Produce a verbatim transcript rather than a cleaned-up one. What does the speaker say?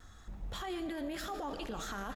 พลอยยังเดินไม่เข้าบล็อกอีกเหรอคะ